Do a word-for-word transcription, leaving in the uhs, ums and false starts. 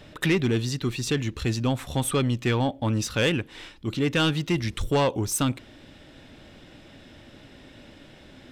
Clé de la visite officielle du président François Mitterrand en Israël. Donc il a été invité du trois au cinq